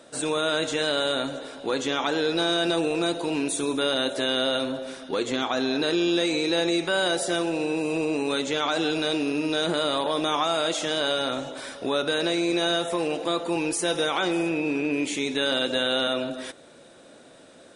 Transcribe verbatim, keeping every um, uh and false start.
أزواجا وجعلنا نومكم سباتا وجعلنا الليل لباسا وجعلنا النهار معاشا وبنينا فوقكم سبعا شدادا